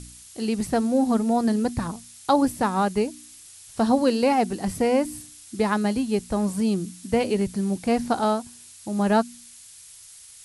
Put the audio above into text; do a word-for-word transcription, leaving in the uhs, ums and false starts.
اللي بسموه هرمون المتعة أو السعادة، فهو اللاعب الأساس بعملية تنظيم دائرة المكافأة ومراكز